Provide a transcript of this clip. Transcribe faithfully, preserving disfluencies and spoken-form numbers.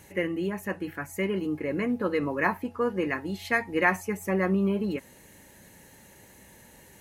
pretendía satisfacer el incremento demográfico de la villa gracias a la minería.